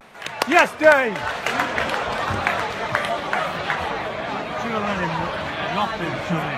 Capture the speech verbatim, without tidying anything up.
Yes, Dave! Nothing to me.